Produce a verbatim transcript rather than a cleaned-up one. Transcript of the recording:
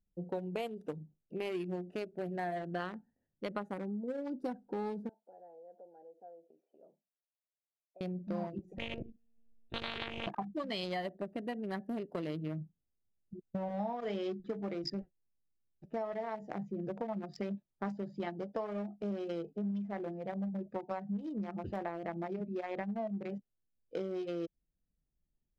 un convento. Me dijo que pues la verdad le pasaron muchas cosas para ella tomar esa decisión. Entonces, ¿qué pasó con ella después que terminaste el colegio? No, de hecho, por eso es que ahora ha- haciendo como, no sé, asociando todo, eh, en mi salón éramos muy pocas niñas, o sea, la gran mayoría eran hombres. eh,